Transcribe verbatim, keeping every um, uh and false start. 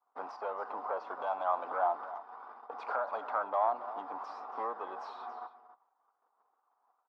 Instead of the compressor down there on the ground. It's currently turned on. You can hear that it's